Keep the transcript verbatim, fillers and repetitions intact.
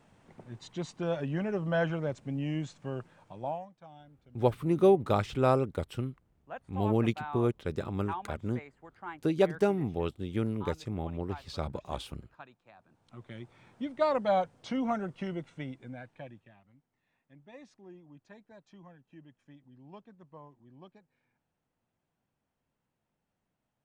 वफनि गो गाशलाल गछुन मामूली की पट रद अमल करने तो यकदम बोझन युन गछ मामूल हिसाब आसुन Okay, you've got about two hundred cubic feet in that cuddy cabin, and basically we take that two hundred cubic feet, we look at the boat, we look at